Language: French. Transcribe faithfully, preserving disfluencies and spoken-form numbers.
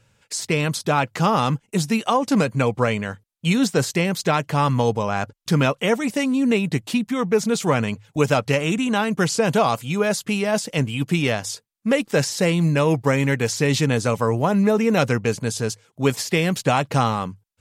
Stamps dot com is the ultimate no-brainer. Use the Stamps dot com mobile app to mail everything you need to keep your business running with up to eighty-nine percent off U S P S and U P S. Make the same no-brainer decision as over one million other businesses with Stamps dot com.